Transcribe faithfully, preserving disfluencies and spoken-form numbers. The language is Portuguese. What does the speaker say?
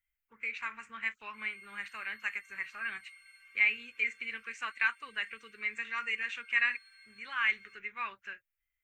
porque eles estavam fazendo uma reforma num restaurante, sabe que é fazer um restaurante. E aí eles pediram pro pessoal tirar tudo, aí tirou tudo menos a geladeira, ele achou que era de lá, ele botou de volta.